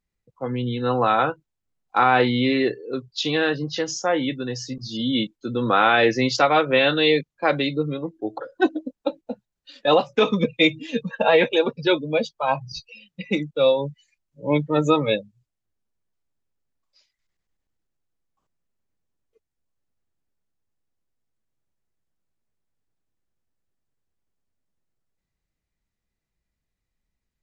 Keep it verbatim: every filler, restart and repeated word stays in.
com a menina lá. Aí eu tinha, a gente tinha saído nesse dia e tudo mais. A gente tava vendo e acabei dormindo um pouco. Ela também. Aí eu lembro de algumas partes. Então, muito mais ou menos.